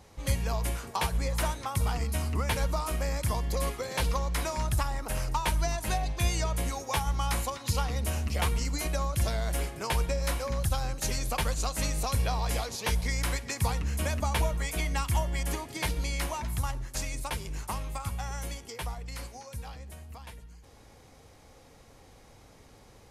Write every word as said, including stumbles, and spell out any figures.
Me love always on my mind. We never make up to break up, no time. Always make me up, you are my sunshine. Can't be without her, no day, no time. She's so precious, she's so loyal, she keep it divine. Never worry in a hurry to give me what's mine. She's for me, I'm for her, me give her the whole nine. Fine.